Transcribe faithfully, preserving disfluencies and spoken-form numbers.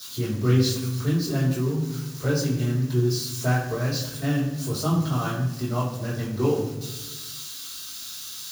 He embraced Prince Andrew, pressing him to his fat breast, and for some time did not let him go.